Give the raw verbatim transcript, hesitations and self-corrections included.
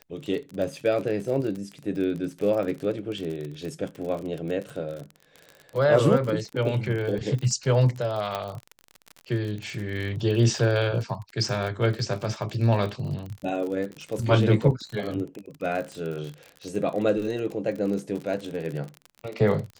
OK, bah, super intéressant de discuter de de sport avec toi. Du coup, j'ai j'espère pouvoir m'y remettre, heu, Ouais, un ouais, jour. ouais, bah, espérons que espérons que t'as que tu guérisses, heu, enfin, que ça ouais, que ça passe rapidement là ton Bah, ouais, je pense que mal de j'irai quand cou parce que même voir un ostéopathe, je je sais pas, on m'a donné le contact d'un ostéopathe, je verrai bien. OK, ouais.